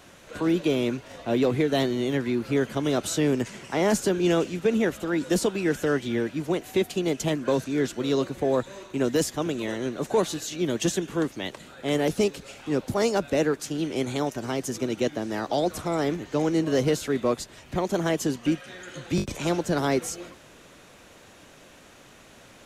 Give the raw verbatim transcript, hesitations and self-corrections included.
Pre-game, uh, you'll hear that in an interview here coming up soon. I asked him, you know, you've been here three, this will be your third year. You've went fifteen and ten both years. What are you looking for, you know, this coming year? And, of course, it's, you know, just improvement. And I think, you know, playing a better team in Hamilton Heights is going to get them there. All time, going into the history books, Pendleton Heights has beat, beat Hamilton Heights